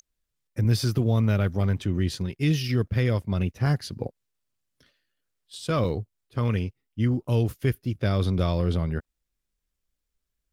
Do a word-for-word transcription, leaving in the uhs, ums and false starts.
and this is the one that I've run into recently, is your payoff money taxable? So, Tony, you owe fifty thousand dollars on your